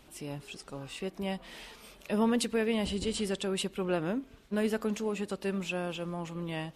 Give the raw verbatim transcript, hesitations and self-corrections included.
Wszystko świetnie. W momencie pojawienia się dzieci zaczęły się problemy. No i zakończyło się to tym, że, że mąż mnie